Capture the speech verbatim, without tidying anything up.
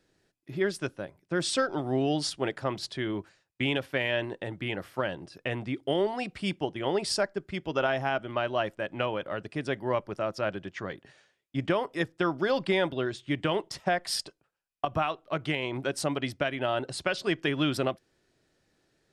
Here's the thing. There's certain rules when it comes to being a fan and being a friend. And the only people, the only sect of people that I have in my life that know it are the kids I grew up with outside of Detroit. You don't, if they're real gamblers, you don't text about a game that somebody's betting on, especially if they lose. And I'm